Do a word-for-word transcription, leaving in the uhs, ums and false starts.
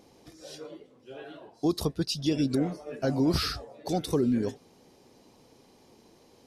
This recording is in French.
Autre petit guéridon, à gauche, contre le mur.